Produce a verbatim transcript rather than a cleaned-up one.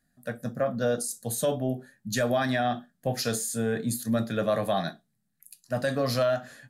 tak naprawdę sposobu działania poprzez instrumenty lewarowane. Dlatego, że